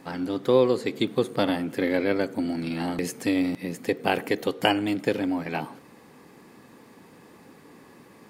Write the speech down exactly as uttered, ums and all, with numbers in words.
Mandó todos los equipos para entregarle a la comunidad este, este parque totalmente remodelado.